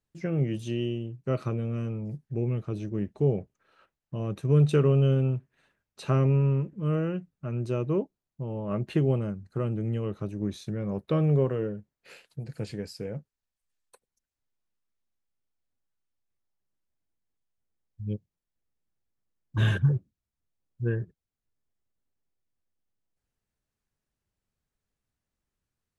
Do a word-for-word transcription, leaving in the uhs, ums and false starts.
체중 유지가 가능한 몸을 가지고 있고, 어, 두 번째로는 잠을 안 자도 어, 안 피곤한 그런 능력을 가지고 있으면 어떤 거를 선택하시겠어요? 네. 네.